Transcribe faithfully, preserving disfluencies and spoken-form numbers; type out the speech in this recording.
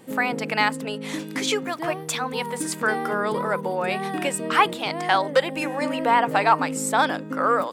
frantic and asked me, "Could you real quick tell me if this is for a girl or a boy? Because I can't tell, but it'd be really bad if I got my son a girl."